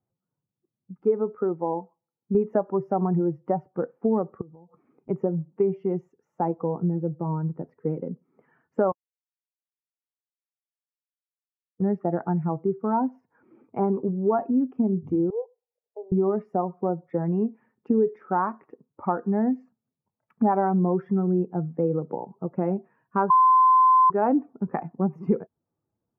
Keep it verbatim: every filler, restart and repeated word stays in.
give approval, meets up with someone who is desperate for approval. It's a vicious cycle, and there's a bond that's created. So that are unhealthy for us, and what you can do in your self-love journey to attract partners that are emotionally available. Okay, how's good? Okay, let's do it.